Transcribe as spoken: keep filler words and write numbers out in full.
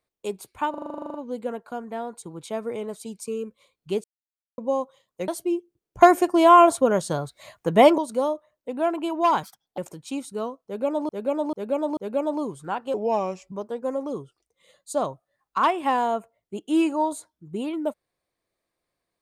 it's probably going to come down to whichever N F C team gets the Super Bowl. They're going to be perfectly honest with ourselves. If the Bengals go, they're going to get washed. If the Chiefs go, they're going to lose. They're going to lose. They're going to lose. They're going to lose. Not get washed, but they're going to lose. So, I have the Eagles beating the